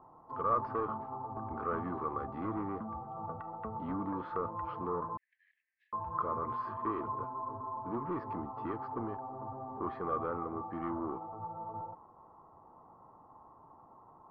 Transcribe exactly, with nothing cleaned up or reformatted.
В иллюстрациях гравюра на дереве Юлиуса Шнор Карлсфельда с библейскими текстами по синодальному переводу.